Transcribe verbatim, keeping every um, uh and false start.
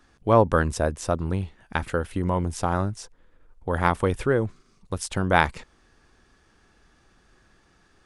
"Well," Burns said suddenly, after a few moments' silence, "we're halfway through. Let's turn back."